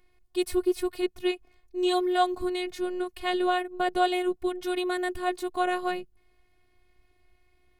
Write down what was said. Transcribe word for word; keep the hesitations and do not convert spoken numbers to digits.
কিছু কিছু ক্ষেত্রে নিয়ম লঙ্ঘনের জন্য খেলোয়াড় বা দলের উপর জরিমানা ধার্য করা হয়।